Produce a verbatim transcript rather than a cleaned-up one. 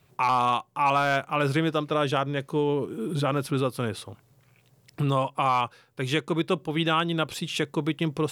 A, ale, ale zřejmě tam teda žádné, jako, žádné civilizace nejsou. No a takže jakoby to povídání napříč jakoby tím